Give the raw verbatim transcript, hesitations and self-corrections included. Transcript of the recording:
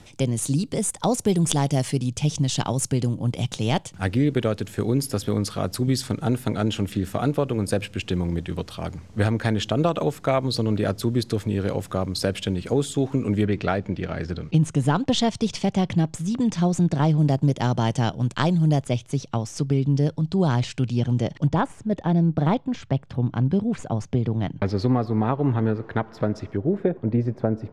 Dennis Lieb ist Ausbildungsleiter für die technische Ausbildung und erklärt: Agil bedeutet für uns, dass wir unsere Azubis von Anfang an schon viel Verantwortung und Selbstbestimmung mit übertragen. Wir haben keine Standardaufgaben, sondern die Azubis dürfen ihre Aufgaben selbstständig aussuchen und wir begleiten die Reise dann. Insgesamt beschäftigt Vetter knapp siebentausenddreihundert Mitarbeiter und hundertsechzig Auszubildende und Dualstudierende. Und das mit einem breiten Spektrum an Berufsausbildungen. Also summa summarum haben wir so knapp zwanzig Berufe und diese zwanzig